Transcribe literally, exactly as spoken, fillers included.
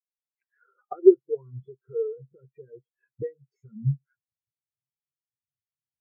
Other forms occur, such as Bentham,